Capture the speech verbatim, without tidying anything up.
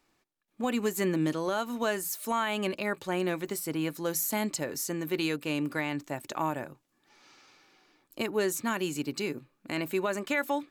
What he was in the middle of was flying an airplane over the city of Los Santos in the video game Grand Theft Auto. It was not easy to do, and if he wasn't careful,